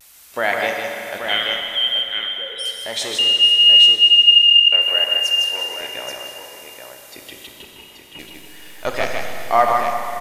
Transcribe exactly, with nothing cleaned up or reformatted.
bracket. A bracket. Actually, actually, our brackets before we get going. Before we get going. Do, do, do, do, do, do, do. Okay. Our bracket.